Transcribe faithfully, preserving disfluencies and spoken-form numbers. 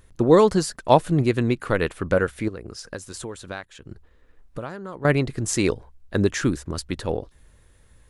The world has often given me credit for better feelings as the source of action, but I am not writing to conceal, and the truth must be told.